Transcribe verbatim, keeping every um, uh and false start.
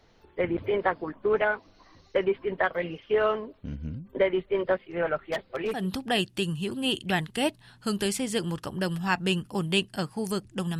de distinta cultura, de distinta religión, de distintas ideologías políticas. Phần thúc đẩy tình hữu nghị, đoàn kết, hướng tới xây dựng một cộng đồng hòa bình, ổn định ở khu vực Đông Nam